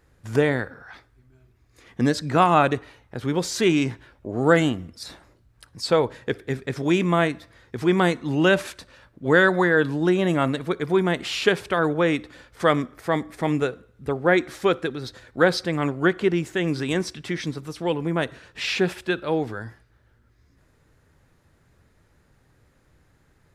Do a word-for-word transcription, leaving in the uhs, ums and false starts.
there. And this God, as we will see, reigns. And so if, if, if we might if we might lift where we're leaning on, if we, if we might shift our weight from, from, from the, the right foot that was resting on rickety things, the institutions of this world, and we might shift it over